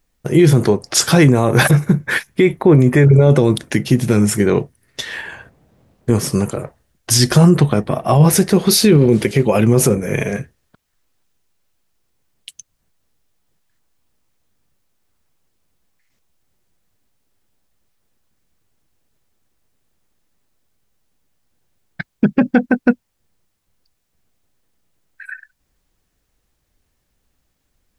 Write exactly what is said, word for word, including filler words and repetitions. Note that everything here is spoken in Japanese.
ゆうさんと近いな。結構似てるなと思って聞いてたんですけど、でもそのなんか、時間とかやっぱ合わせてほしい部分って結構ありますよね。